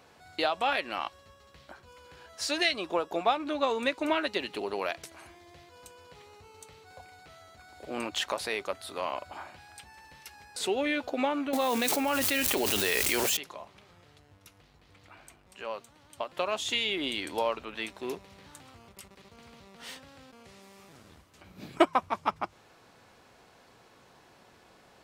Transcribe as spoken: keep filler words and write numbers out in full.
やばいな。すでにこれコマンドが埋め込まれてるってこと？これこの地下生活がそういうコマンドが埋め込まれてるってことでよろしいか？じゃあ新しいワールドでいく？